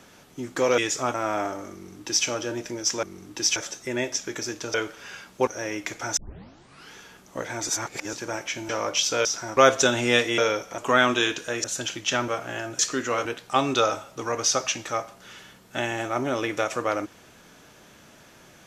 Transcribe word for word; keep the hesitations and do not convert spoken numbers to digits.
you've got to um, discharge anything that's left in it, because it does know what a capacitor, or it has a positive action charge. So what I've done here is uh, I've grounded a essentially jammer and screwdrivered it under the rubber suction cup, and I'm going to leave that for about a minute.